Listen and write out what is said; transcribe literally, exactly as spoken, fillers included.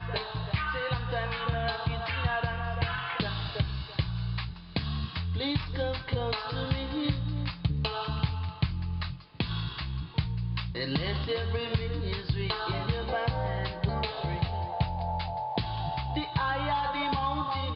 Please come close to me and let every misery in your mind go free. The higher the mountain